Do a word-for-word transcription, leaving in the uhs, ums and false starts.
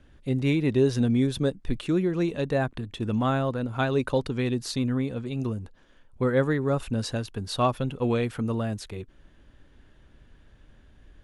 Indeed, it is an amusement peculiarly adapted to the mild and highly cultivated scenery of England, where every roughness has been softened away from the landscape.